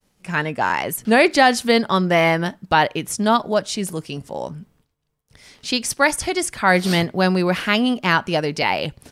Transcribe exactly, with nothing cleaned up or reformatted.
kind of guys. No judgment on them, but it's not what she's looking for. She expressed her discouragement when we were hanging out the other day.